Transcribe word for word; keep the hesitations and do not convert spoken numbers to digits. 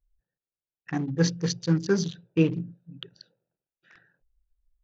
and this distance is eighty meters.